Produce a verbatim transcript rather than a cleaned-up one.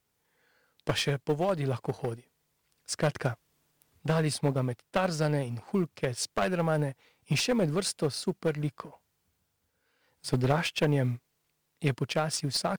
Pa še po vodi lahko hodi. Skratka, dali smo ga med Tarzane in Hulke, Spidermane in še med vrsto super likov. Z odraščanjem je počasi vsak